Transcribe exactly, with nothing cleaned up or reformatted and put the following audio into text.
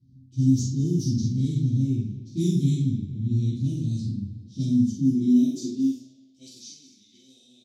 Thomas Mogensen tilbage på holdet, stenbænken, og vi havde Conradsen, som skulle leve op til de præstationer, de gjorde over